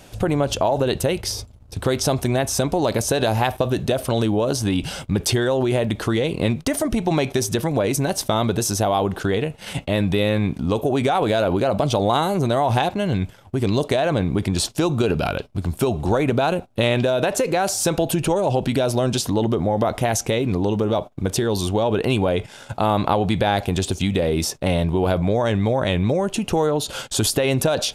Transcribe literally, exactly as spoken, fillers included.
pretty much all that it takes to create something that simple. Like I said, a half of it definitely was the material we had to create, and different people make this different ways, and that's fine, but this is how I would create it. And then look what we got. We got a, we got a bunch of lines, and they're all happening, and we can look at them, and we can just feel good about it. We can feel great about it. And uh, that's it, guys. Simple tutorial. I hope you guys learned just a little bit more about Cascade and a little bit about materials as well. But anyway, um, I will be back in just a few days, and we'll have more and more and more tutorials, so stay in touch.